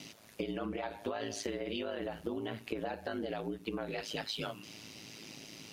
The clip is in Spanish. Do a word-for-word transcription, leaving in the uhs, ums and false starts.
El nombre actual se deriva de las dunas que datan de la última glaciación.